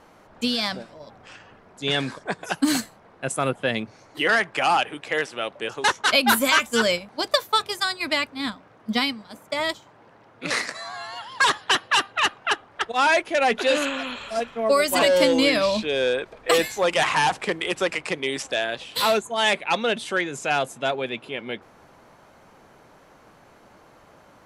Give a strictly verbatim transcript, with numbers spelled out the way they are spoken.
D M gold. D M gold. That's not a thing. You're a god. Who cares about bills? Exactly. What the fuck is on your back now? Giant mustache? Why can't I just? Or is it a canoe? Holy shit. It's like a half canoe. It's like a canoe stash. I was like, I'm gonna trade this out so that way they can't make.